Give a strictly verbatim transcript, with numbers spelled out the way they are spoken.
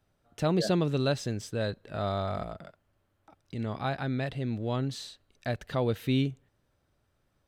Tell me yeah. some of the lessons that, uh, you know, I, I met him once at K F I.